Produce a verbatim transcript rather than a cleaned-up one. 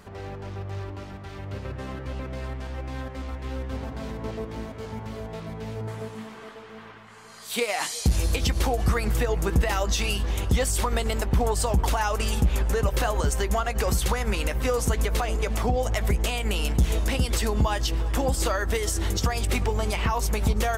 Yeah, it's your pool green filled with algae. You're swimming in the pool's all cloudy. Little fellas, they wanna go swimming. It feels like you're fighting your pool every inning. Paying too much, pool service. Strange people in your house make you nervous.